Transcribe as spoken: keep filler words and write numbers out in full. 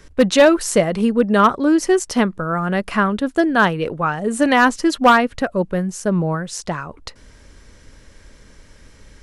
But Joe said he would not lose his temper on account of the night it was, and asked his wife to open some more stout.